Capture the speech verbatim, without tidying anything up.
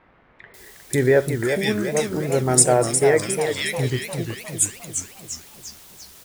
Wir werden tun, was unser Mandat hergibt, und ich